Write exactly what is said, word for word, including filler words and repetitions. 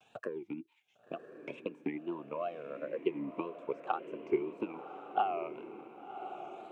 occasion. Uh, Michigan State and Illinois are, are getting votes, Wisconsin too. So uh,